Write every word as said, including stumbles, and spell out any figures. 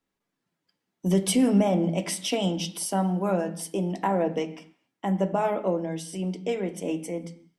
The two men exchanged some words in Arabic, and the bar owner seemed irritated.